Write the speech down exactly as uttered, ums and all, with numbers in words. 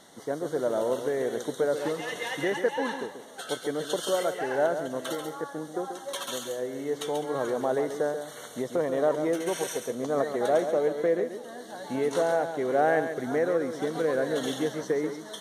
iniciándose la labor de recuperación de este punto, porque no es por toda la quebrada, sino que en este punto donde hay escombros, había maleza, y esto genera riesgo porque termina la quebrada Isabel Pérez, y esa quebrada el primero de diciembre del año dos mil dieciséis